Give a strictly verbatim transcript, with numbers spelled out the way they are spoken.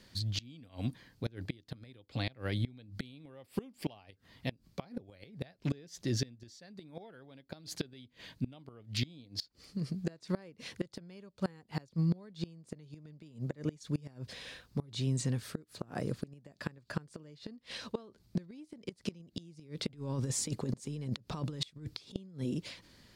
genome, whether it be a tomato plant or a human being or a fruit fly. And by the way, that list is in descending order when it comes to the number of genes. That's right. The tomato plant has more genes than a human being, but at least we have more genes than a fruit fly, if we need that kind of consolation. Well, the reason it's getting easier to do all this sequencing and to publish routinely